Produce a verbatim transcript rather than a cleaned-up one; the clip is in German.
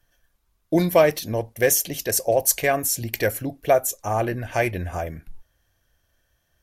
Unweit nordwestlich des Ortskerns liegt der Flugplatz Aalen-Heidenheim.